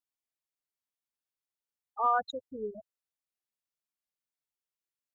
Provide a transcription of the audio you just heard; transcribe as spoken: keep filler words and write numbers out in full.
Aa, çok iyi.